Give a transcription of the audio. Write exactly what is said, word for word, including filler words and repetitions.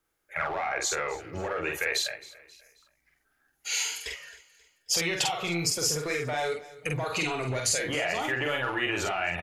in a ride. So what are they facing? So you're talking specifically about embarking on a website redesign? Yeah, if you're doing a redesign,